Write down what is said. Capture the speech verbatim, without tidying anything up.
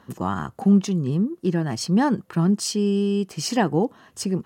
공주님 일어나시면 브런치 드시라고 지금